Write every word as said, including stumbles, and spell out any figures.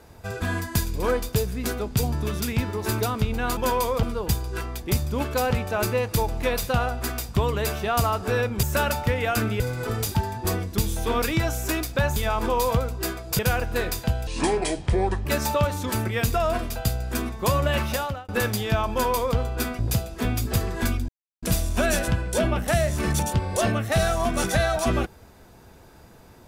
Hoy te he visto con tus libros caminando y tu carita de coqueta colegiala de pensar que ya ni tú sonríes sin pez mi amor mirarte solo porque estoy sufriendo colegiala de mi amor. Hey, oh my hey, oh my hey, oh my hey, oh my